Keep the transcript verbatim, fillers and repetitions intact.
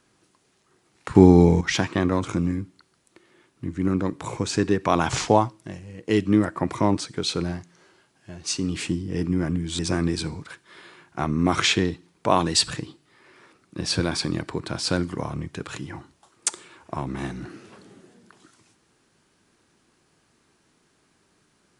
pour chacun d'entre nous. Nous voulons donc procéder par la foi. Aide-nous à comprendre ce que cela signifie. Aide-nous à nous les uns les autres, à marcher par l'Esprit. Et cela, Seigneur, pour ta seule gloire, nous te prions. Amen.